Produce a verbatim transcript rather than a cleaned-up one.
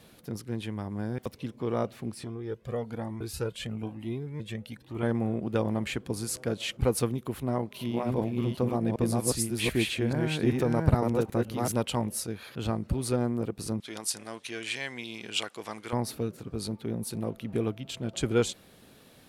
W tym względzie mamy. Od kilku lat funkcjonuje program Research in Lublin, dzięki któremu udało nam się pozyskać pracowników nauki o ugruntowanej pozycji w świecie i to naprawdę takich znaczących. Jean Puzen reprezentujący nauki o Ziemi, Jacques van Gronsfeld reprezentujący nauki biologiczne, czy wreszcie